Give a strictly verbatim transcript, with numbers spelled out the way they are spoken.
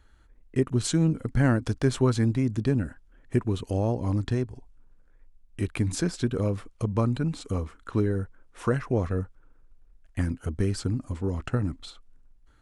It was soon apparent that this was indeed the dinner. It was all on the table. It consisted of abundance of clear, fresh water and a basin of raw turnips.